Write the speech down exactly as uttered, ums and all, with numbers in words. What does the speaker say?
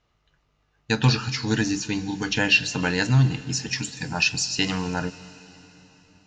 Я тоже хочу выразить свои глубочайшие соболезнования и сочувствие нашим соседям в Норвегии.